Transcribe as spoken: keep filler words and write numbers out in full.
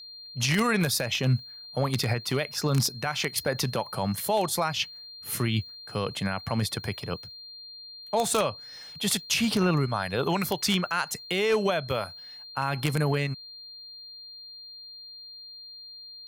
During the session, I want you to head to excellence-expected.com forward slash free coaching. And I promise to pick it up. Also, just a cheeky little reminder that the wonderful team at Aweber are giving away